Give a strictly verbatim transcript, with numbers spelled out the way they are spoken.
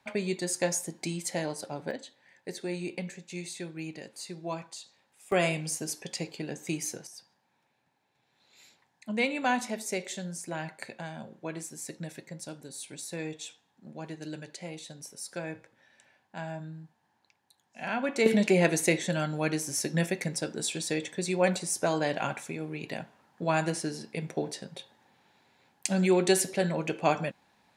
where you discuss the details of it. It's where you introduce your reader to what frames this particular thesis. And then you might have sections like uh, what is the significance of this research, what are the limitations, the scope. Um, I would definitely have a section on what is the significance of this research, because you want to spell that out for your reader, why this is important. And your discipline or department